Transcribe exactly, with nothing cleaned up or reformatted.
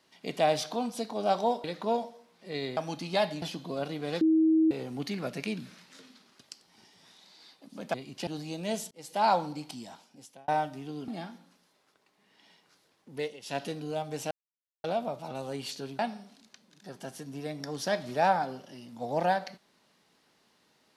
Eta eskontzeko dago bereko mutila disuko herri bereko mutil batekin. Eta itxaru dienez, ez da haundikia, ez da diruduna. Esaten dudan bezala, balada historikoan, gertatzen diren gauzak dira gogorrak.